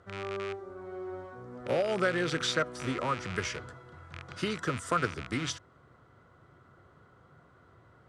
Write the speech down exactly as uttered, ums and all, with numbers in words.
All that is except the archbishop. He confronted the beast